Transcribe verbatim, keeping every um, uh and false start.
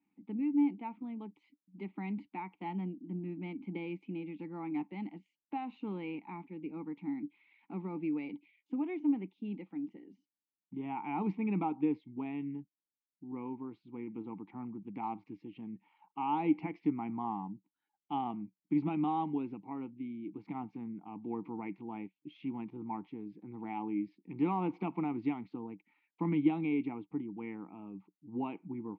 the movement definitely looked different back then than the movement today's teenagers are growing up in, especially after the overturn of Roe v. Wade. So what are some of the key differences? Yeah, I was thinking about this when Roe versus Wade was overturned with the Dobbs decision. I texted my mom um, because my mom was a part of the Wisconsin uh, Board for Right to Life. She went to the marches and the rallies and did all that stuff when I was young. So like from a young age, I was pretty aware of what we were